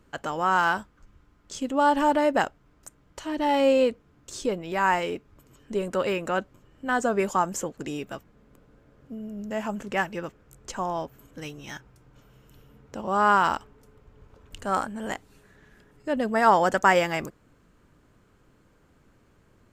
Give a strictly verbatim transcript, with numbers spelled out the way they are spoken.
แต่ว่าคิดว่าถ้าได้แบบถ้าได้เขียนนิยายเลี้ยงตัวเองก็น่าจะมีความสุขดีแบบได้ทำทุกอย่างที่แบบชอบอะไรเงี้ยแต่ว่าก็นั่นแหละก็นึกไม่ออกว่าจะไปยังไง